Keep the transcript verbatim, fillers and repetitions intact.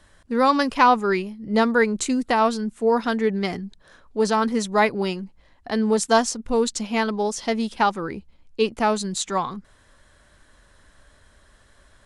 The Roman cavalry, numbering two thousand four hundred men, was on his right wing, and was thus opposed to Hannibal's heavy cavalry, eight thousand strong.